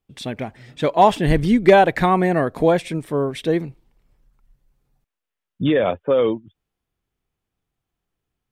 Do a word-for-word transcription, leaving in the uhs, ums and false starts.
at the same time. So, Austin, have you got a comment or a question for Stephen? Yeah, so